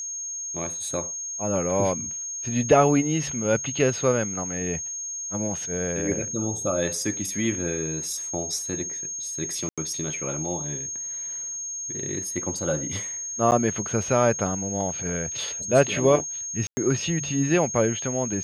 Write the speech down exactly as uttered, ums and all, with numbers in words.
Ouais, c'est ça. Oh là là, c'est du darwinisme appliqué à soi-même. Non mais, ah bon, C'est c'est. exactement ça. Et ceux qui suivent euh, se font sélec- sélectionner aussi naturellement. Et, et c'est comme ça la vie. Non mais il faut que ça s'arrête à un moment. En fait. C'est Là, tu vois, sûr. et c'est aussi utilisé. On parlait justement des